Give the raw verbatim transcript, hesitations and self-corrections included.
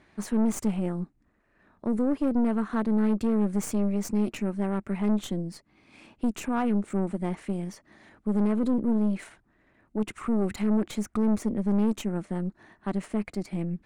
As for Mister Hale, although he had never had an idea of the serious nature of their apprehensions, he triumphed over their fears with an evident relief, which proved how much his glimpse into the nature of them had affected him